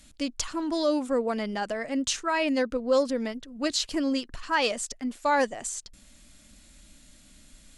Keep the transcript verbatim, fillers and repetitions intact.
They tumble over one another and try in their bewilderment which can leap highest and farthest.